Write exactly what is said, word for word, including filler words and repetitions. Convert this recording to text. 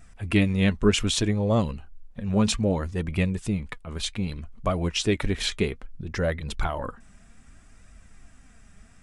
Again the Empress was sitting alone, and once more they began to think of a scheme by which they could escape the dragon's power.